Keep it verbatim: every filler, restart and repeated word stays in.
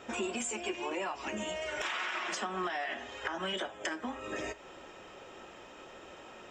일이 쓸 게 뭐예요, 어머니? 정말 아무 일 없다고?